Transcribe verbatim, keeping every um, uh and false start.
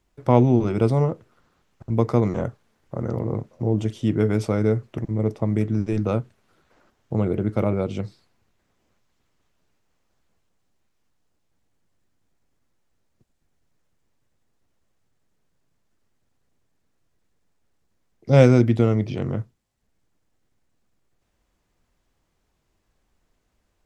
pahalı oluyor biraz ama bakalım ya. Hani orada ne olacak hibe vesaire durumları tam belli değil daha. Ona göre bir karar vereceğim. Evet, evet bir dönem gideceğim ya.